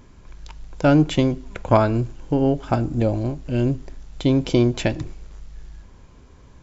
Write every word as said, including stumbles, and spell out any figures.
Tan Chin Tuan Ho Kah Leong and Jit Koon Ch'ng